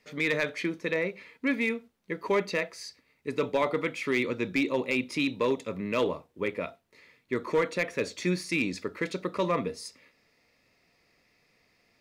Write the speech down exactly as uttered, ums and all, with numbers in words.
For me to have truth today, review your cortex is the bark of a tree, or the B O A T, boat of Noah. Wake up. Your cortex has two C's for Christopher Columbus.